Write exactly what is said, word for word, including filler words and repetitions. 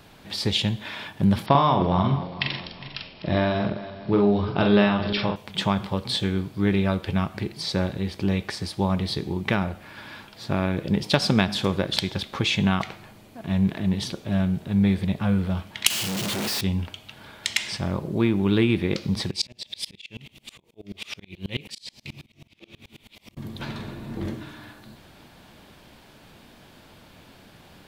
position, and the far one uh, will allow the tri tripod to really open up its, uh, its legs as wide as it will go. So, and it's just a matter of actually just pushing up and, and, it's, um, and moving it over. In. So we will leave it into the center position for all three legs.